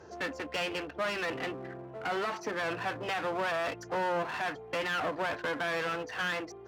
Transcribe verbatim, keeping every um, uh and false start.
have gained employment, and a lot of them have never worked or have been out of work for a very long time.